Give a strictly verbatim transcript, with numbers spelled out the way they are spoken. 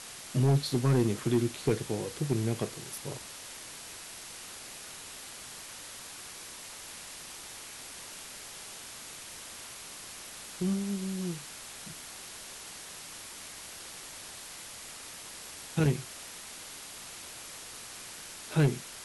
もう一度バレエに触れる機会とかは特になかったんですか？うーん。はい。はい。